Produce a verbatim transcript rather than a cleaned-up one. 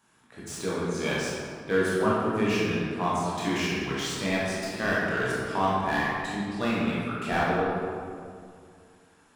could still exist. There is one provision in the Constitution which stamps its character as a compact too plainly for capital